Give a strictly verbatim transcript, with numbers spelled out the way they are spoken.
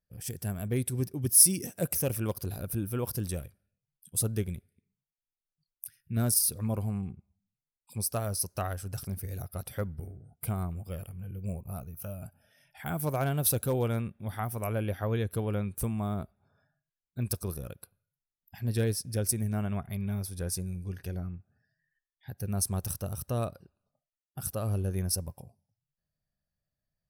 شئت أم أبيت، وبتسيء أكثر في الوقت في الوقت الجاي. وصدقني ناس عمرهم خمسة عشر ستة عشر وداخلين في علاقات حب وكام وغيرها من الأمور هذه، فحافظ على نفسك أولا، وحافظ على اللي حواليك أولا، ثم انتقد غيرك. احنا جالس جالسين هنا نوعي الناس وجالسين نقول كلام حتى الناس ما تخطأ أخطاء أخطأها الذين سبقوا.